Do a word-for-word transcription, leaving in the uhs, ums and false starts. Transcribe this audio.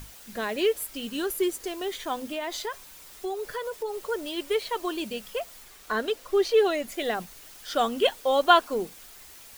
গাড়ির স্টিরিও সিস্টেমের সঙ্গে আসা পুঙ্খানুপুঙ্খ নির্দেশাবলী দেখে আমি খুশি হয়েছিলাম, সঙ্গে অবাকও।